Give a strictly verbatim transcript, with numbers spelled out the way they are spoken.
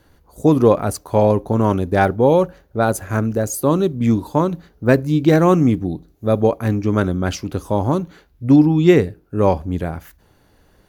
خود را از کارکنان دربار و از همدستان بیوخان و دیگران می بود و با انجمن مشروطه خواهان دو رویه راه می رفت.